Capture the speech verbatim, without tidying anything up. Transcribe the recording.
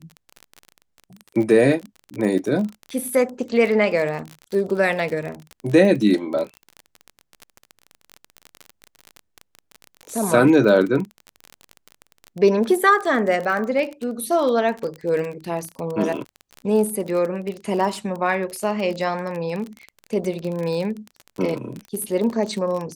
D neydi? Hissettiklerine göre, duygularına göre. D diyeyim ben. Tamam. Sen ne derdin? Benimki zaten de. Ben direkt duygusal olarak bakıyorum bu tarz konulara. Hı. Ne hissediyorum? Bir telaş mı var yoksa heyecanlı mıyım? Tedirgin miyim? E, hislerim kaçmamamı